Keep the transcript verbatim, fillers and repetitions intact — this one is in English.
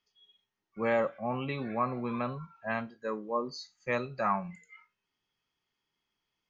were only one woman and their walls fell down.